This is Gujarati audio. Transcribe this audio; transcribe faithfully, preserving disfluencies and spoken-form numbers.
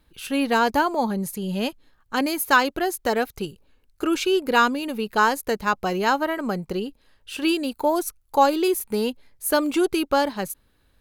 શ્રી રાધા મોહન સિંહે અને સાઈપ્રસ તરફથી કૃષિ ગ્રામીણ વિકાસ તથા પર્યાવરણ મંત્રી શ્રી નિકોસ કૌયલિસને સમજૂતી પર હસ્ત